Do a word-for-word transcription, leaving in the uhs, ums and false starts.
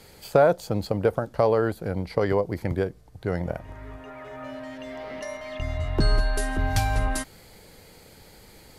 sets and some different colors and show you what we can get doing that.